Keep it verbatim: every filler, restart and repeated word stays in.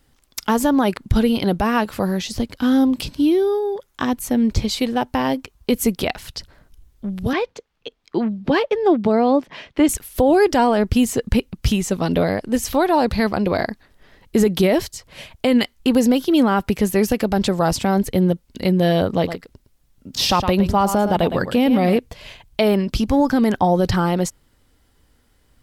as I'm like putting it in a bag for her, she's like, um, can you add some tissue to that bag? It's a gift. What? What in the world? This four dollar piece, piece of underwear, this four dollar pair of underwear is a gift? And it was making me laugh because there's like a bunch of restaurants in the, in the like, like shopping, shopping plaza, plaza that, that I work, work in, in, right? And people will come in all the time.